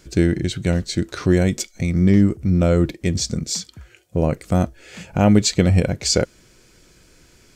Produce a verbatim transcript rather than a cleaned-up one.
do is we're going to create a new node instance like that, and we're just going to hit accept.